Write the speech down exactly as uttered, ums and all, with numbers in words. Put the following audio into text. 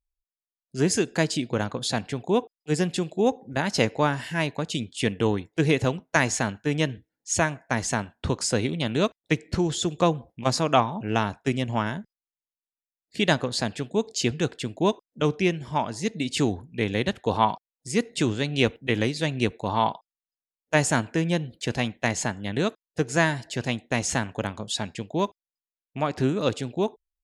Dưới sự cai trị của Đảng Cộng sản Trung Quốc, người dân Trung Quốc đã trải qua hai quá trình chuyển đổi từ hệ thống tài sản tư nhân sang tài sản thuộc sở hữu nhà nước, tịch thu sung công và sau đó là tư nhân hóa. Khi Đảng Cộng sản Trung Quốc chiếm được Trung Quốc, đầu tiên họ giết địa chủ để lấy đất của họ, giết chủ doanh nghiệp để lấy doanh nghiệp của họ. Tài sản tư nhân trở thành tài sản nhà nước, thực ra trở thành tài sản của Đảng Cộng sản Trung Quốc. Mọi thứ ở Trung Quốc